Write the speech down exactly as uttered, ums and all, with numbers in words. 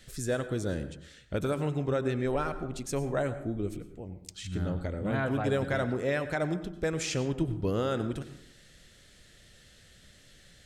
fizeram coisa antes. Eu até tava falando com um brother meu, ah, pô, tinha que ser o Ryan Coogler. Eu falei, pô, acho que não, não cara. O Ryan Coogler é um cara, é um cara muito pé no chão, muito urbano, muito...